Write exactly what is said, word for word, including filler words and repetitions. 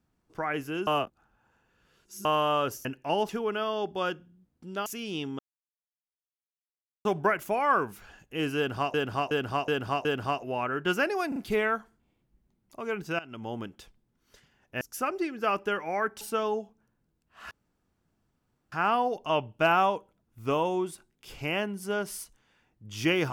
prizes. Uh, uh, and all two and oh, but not seem. So Brett Favre is in hot, in hot, in hot, in hot, in hot water. Does anyone care? I'll get into that in a moment. And some teams out there are so. How about those Kansas Jayhawks?